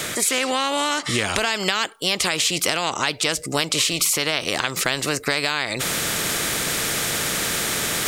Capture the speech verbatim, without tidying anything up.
to say Wawa, yeah. but I'm not anti-Sheetz at all. I just went to Sheetz today. I'm friends with Greg Iron.